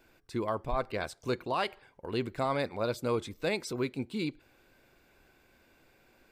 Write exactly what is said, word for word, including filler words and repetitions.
to our podcast. Click like or leave a comment and let us know what you think so we can keep